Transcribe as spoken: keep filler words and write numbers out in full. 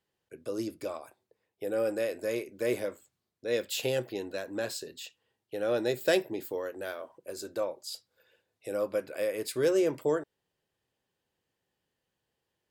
but believe God. You know, and they, they, they have they have championed that message, you know, and they thank me for it now as adults, you know, but it's really important.